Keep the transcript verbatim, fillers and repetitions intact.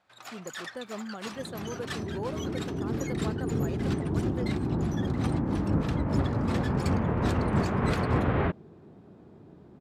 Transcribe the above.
இந்த புத்தகம் மனித சமூகத்தின் கோரத்தை பார்த்ததை பார்த்தா பயந்து போகுது.